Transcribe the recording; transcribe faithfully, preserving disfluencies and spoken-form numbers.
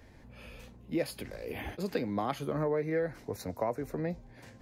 yesterday. I was thinking Mash was on her way here with some coffee for me.